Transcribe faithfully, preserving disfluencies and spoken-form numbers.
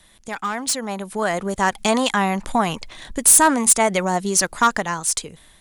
Their arms are made of wood without any iron point, but some instead they will have used a crocodile's tooth.